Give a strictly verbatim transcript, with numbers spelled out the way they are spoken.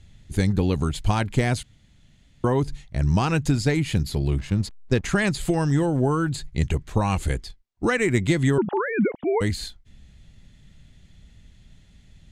Thing delivers podcast growth and monetization solutions that transform your words into profit. Ready to give your voice